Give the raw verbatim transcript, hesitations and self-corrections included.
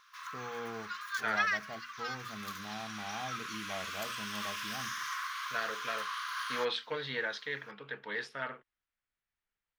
o, o Claro, haga tal cosa, no es nada amable, y la verdad eso no era así antes. claro, claro. ¿Y vos consideras que de pronto te puede estar